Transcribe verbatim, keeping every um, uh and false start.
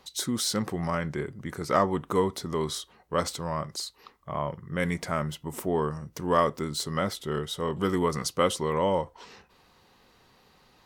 too simple-minded, because I would go to those restaurants um, many times before throughout the semester, so it really wasn't special at all.